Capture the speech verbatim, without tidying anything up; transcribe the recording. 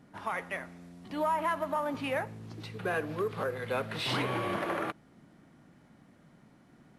Partner. Do I have a volunteer? Too bad we're partnered up, because she...